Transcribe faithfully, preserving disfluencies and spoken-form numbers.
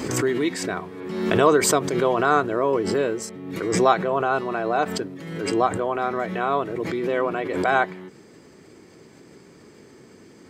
for three weeks now. I know there's something going on, there always is. There was a lot going on when I left, and there's a lot going on right now, and it'll be there when I get back.